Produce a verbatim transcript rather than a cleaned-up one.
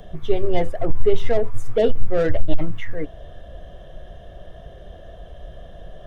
Virginia's official state bird and tree.